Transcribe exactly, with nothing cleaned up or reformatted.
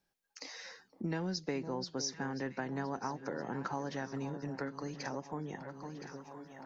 Noah's Bagels was founded by Noah Alper on College Avenue in Berkeley, California.